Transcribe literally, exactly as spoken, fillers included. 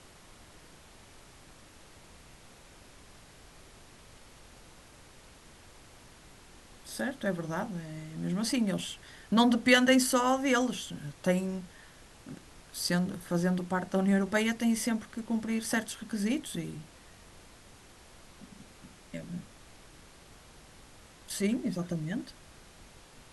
Certo, é verdade. É mesmo assim, eles não dependem só deles. Têm, sendo, fazendo parte da União Europeia, têm sempre que cumprir certos requisitos e é- sim, exatamente.